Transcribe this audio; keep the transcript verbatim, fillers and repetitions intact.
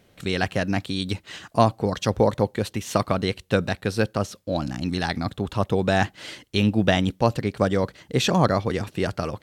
vélekednek így. A korcsoportok közti szakadék többek között az online világnak tudható be. Én Gubányi Patrik vagyok, és arra, hogy a fiatalok